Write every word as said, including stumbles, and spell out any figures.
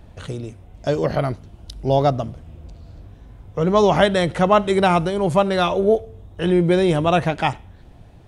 khayliin ay u xiranta looga dambe culimadu waxay dhaheen kama dhigna hadda inuu fanniga ugu cilmi badan yahay mararka qaar